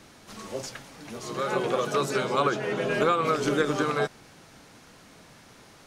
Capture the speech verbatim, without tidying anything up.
Zazwyczaj, ale jak będziemy